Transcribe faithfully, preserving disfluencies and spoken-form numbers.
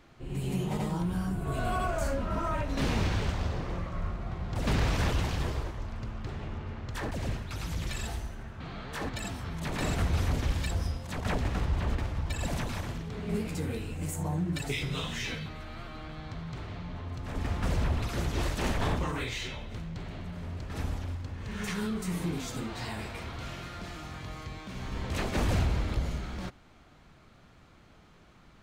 Victory is on the in motion. Operational. Time to finish them, cleric.